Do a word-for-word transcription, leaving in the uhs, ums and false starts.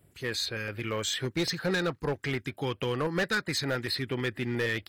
ποιες δηλώσεις, οι οποίες είχαν ένα προκλητικό τόνο μετά τη συνάντησή του με την